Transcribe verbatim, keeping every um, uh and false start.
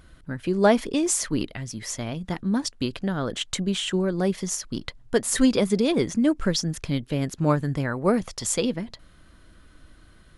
Murphy, life is sweet, as you say. That must be acknowledged. To be sure, life is sweet. But sweet as it is, no persons can advance more than they are worth to save it.